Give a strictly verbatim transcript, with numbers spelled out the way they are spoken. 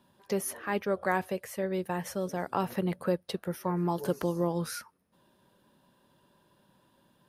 practice, hydrographic survey vessels are often equipped to perform multiple roles.